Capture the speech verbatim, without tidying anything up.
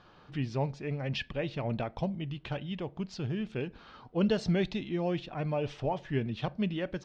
wie Songs irgendein Sprecher und da kommt mir die K I doch gut zur Hilfe und das möchte ich euch einmal vorführen. Ich habe mir die App jetzt